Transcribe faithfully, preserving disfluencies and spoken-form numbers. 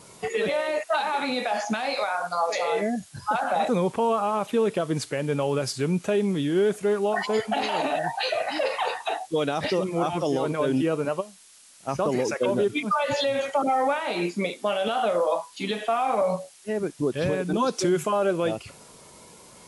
Yeah, it's like having your best mate around all the time. Yeah. I don't know, Paul. I feel like I've been spending all this Zoom time with you throughout lockdown. Going after, more after lockdown here than ever. After lockdown, do you guys live far away from one another, or do you live far? Or? Yeah, but what, uh, not too far. Like,